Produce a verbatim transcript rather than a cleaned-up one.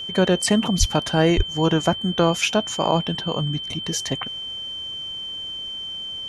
Träger der Zentrumspartei wurde Wattendorf Stadtverordneter und Mitglied des Tec.